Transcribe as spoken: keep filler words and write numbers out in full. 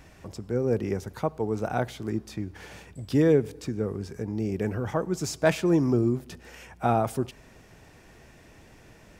responsibility as a couple was actually to give to those in need. And her heart was especially moved uh, for